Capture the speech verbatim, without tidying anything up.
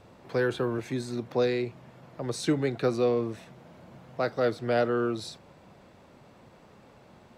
players who refuses to play. I'm assuming because of Black Lives Matters